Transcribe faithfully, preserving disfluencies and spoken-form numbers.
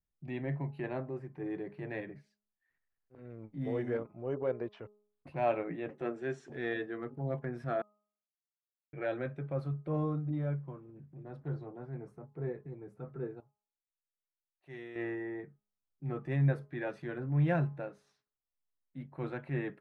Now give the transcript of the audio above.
Dime con quién andas y te diré quién eres. Mm, muy Y bien, muy buen dicho. claro, y entonces eh, yo me pongo a pensar, realmente paso todo el día con unas personas en esta, pre- en esta presa que no tienen aspiraciones muy altas y cosa que